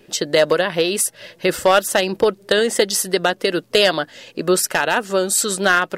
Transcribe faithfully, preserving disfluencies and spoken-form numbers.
Débora Reis reforça a importância de se debater o tema e buscar avanços na aprovação.